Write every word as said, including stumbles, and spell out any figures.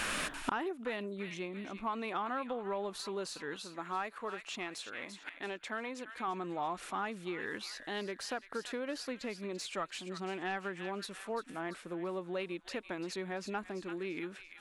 I have been, Eugene, upon the honorable roll of solicitors of the High Court of Chancery and attorneys at common law five years, and except gratuitously taking instructions on an average once a fortnight for the will of Lady Tippins, who has nothing to leave,